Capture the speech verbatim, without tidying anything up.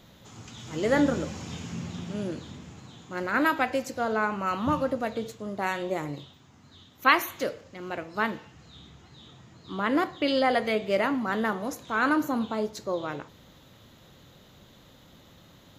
తల్లిదండ్రులు మా నాన్న పట్టించుకోవాలా, మా అమ్మ ఒకటి పట్టించుకుంటా అంది అని. ఫస్ట్ నెంబర్ వన్, మన పిల్లల దగ్గర మనము స్థానం సంపాదించుకోవాలా.